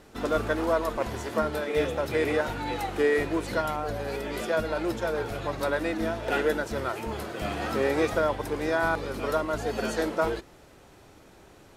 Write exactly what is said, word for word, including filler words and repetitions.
Arcaliguarma participando en esta feria que busca eh, iniciar la lucha de, contra la anemia a nivel nacional. En esta oportunidad el programa se presenta